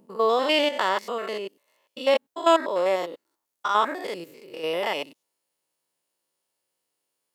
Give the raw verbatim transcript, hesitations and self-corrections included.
ഗോവയിലെ താജ്മഹലിൽ എപ്പോൾ പോയാലും അവിടെ ഒരു ഏടായിരിക്കും.